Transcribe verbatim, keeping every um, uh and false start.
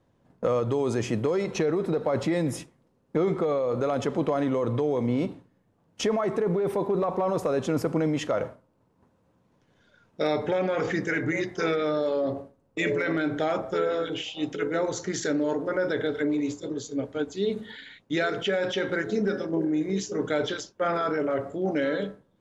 douăzeci și doi, cerut de pacienți încă de la începutul anilor două mii. Ce mai trebuie făcut la planul ăsta? De ce nu se pune în mișcare? Planul ar fi trebuit implementat și trebuiau scrise normele de către Ministerul Sănătății, iar ceea ce pretinde domnul ministru că acest plan are lacune,